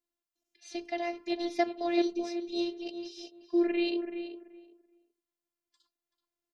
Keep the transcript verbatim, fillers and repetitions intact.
Se caracteriza por el despliegue ejecurre.